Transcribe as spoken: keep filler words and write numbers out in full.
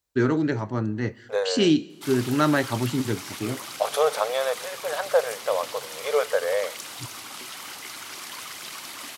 여러 군데 가 봤는데 네. 혹시 그 동남아에 가 보신 적 있으세요? 어 저는 작년에 필리핀 한 달을 있다 왔거든요 일 월 달에.